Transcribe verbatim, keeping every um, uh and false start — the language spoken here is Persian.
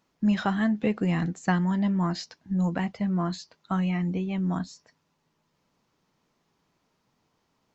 میخواهند بگویند زمان ماست، نوبت ماست، آیندهی ماست.